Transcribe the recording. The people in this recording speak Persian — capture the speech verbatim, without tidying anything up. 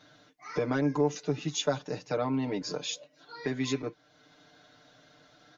به من گفت و هیچ وقت احترام نمیگذاشت، به ویژه به